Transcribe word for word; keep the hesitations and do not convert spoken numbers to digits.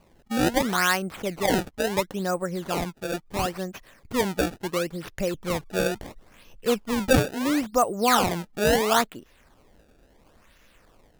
Never mind, said Jasper, looking over his armful of presents to investigate his paper of fruit. If we don't lose but one, we're lucky.